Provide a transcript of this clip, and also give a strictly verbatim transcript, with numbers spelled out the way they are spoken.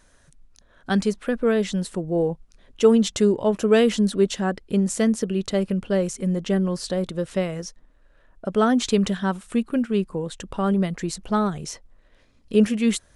and his preparations for war, joined to alterations which had insensibly taken place in the general state of affairs, obliged him to have frequent recourse to parliamentary supplies. He introduced